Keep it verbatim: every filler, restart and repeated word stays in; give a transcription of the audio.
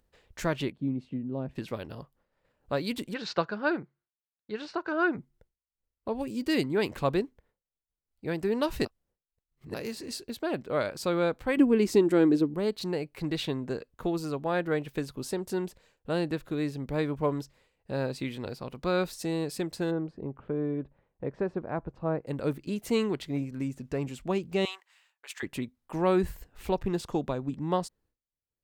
tragic uni student life is right now. Like, you, you're just stuck at home. You're just stuck at home. Like, what are you doing? You ain't clubbing. You ain't doing nothing. Like, it's, it's, it's mad. All right, so uh, Prader-Willi syndrome is a rare genetic condition that causes a wide range of physical symptoms, learning difficulties and behavioural problems. Uh, it's usually noticed after birth. Sy- symptoms include excessive appetite and overeating, which leads to dangerous weight gain, restricted growth, floppiness caused by weak muscles,